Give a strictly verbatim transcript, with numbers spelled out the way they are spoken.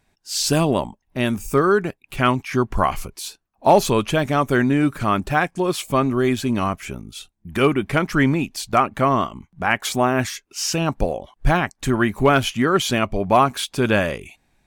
Sell them. And third, count your profits. Also, check out their new contactless fundraising options. Go to countrymeats.com backslash sample. Pack to request your sample box today.